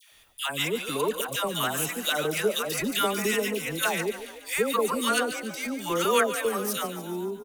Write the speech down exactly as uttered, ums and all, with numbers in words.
अनेक लोक आता मानसिक आरोग्य अधिक गांभीर्याने घेत आहेत हे बघून मला किती बरं वाटतं म्हणून सांगू.